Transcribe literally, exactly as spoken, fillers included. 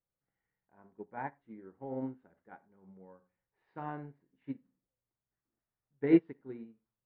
Um, go back to your homes. I've got no more sons. She basically